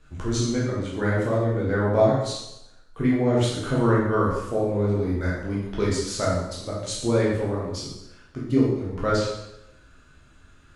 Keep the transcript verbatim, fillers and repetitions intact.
imprisonment of his grandfather in a narrow box? Could he watch the covering earth fall noisily in that bleak place of silence without displaying for Robinson the guilt that impressed him?